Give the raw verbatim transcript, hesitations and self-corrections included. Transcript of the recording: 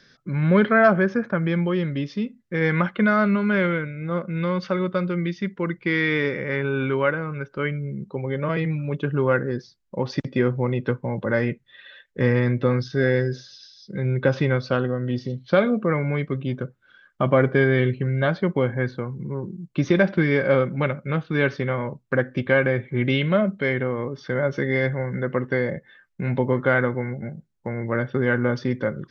Muy raras veces también voy en bici. Eh, más que nada no me no, no salgo tanto en bici porque el lugar en donde estoy como que no hay muchos lugares o sitios bonitos como para ir. Eh, entonces en- casi no salgo en bici. Salgo pero muy poquito. Aparte del gimnasio, pues eso. Mm, Quisiera estudiar, eh, bueno, no estudiar, sino practicar esgrima, pero se me hace que es un deporte un poco caro como, como para estudiarlo así, tal